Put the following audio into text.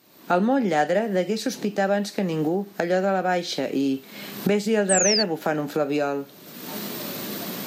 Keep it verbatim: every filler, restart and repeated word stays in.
El molt lladre degué sospitar abans que ningú allò de la baixa i, ves-hi al darrere bufant un flabiol.